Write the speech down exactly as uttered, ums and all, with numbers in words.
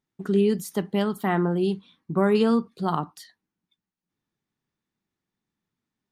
includes the Pell family burial plot.